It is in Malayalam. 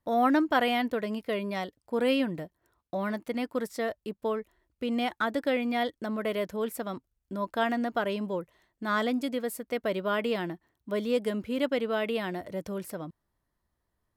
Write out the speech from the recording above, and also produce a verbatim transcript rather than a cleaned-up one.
ഓണം പറയാൻ തുടങ്ങിക്കഴിഞ്ഞാൽ കുറേയുണ്ട്. ഓണത്തിനെക്കുറിച്ച് ഇപ്പോൾ പിന്നെ അത് കഴിഞ്ഞാൽ നമ്മുടെ രഥോത്സവം നോക്കാണെന്ന് പറയുമ്പോൾ നാലഞ്ച് ദിവസത്തെ പരിപാടിയാണ്, വലിയ ഗംഭീര പരിപാടിയാണ് രഥോത്സവം.